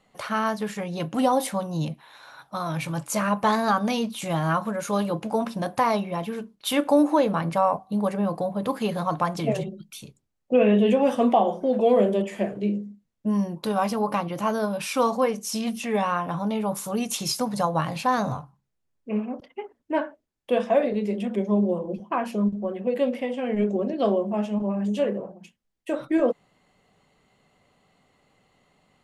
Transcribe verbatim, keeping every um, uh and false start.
他就是也不要求你，嗯、什么加班啊、内卷啊，或者说有不公平的待遇啊，就是其实工会嘛，你知道英国这边有工会，都可以很好的帮你解决这些对问题。对对，就会很保护工人的权利。嗯，对，而且我感觉他的社会机制啊，然后那种福利体系都比较完善了。嗯哼，哎，那对，还有一个点，就比如说文化生活，你会更偏向于国内的文化生活，还是这里的文化生活？就因为我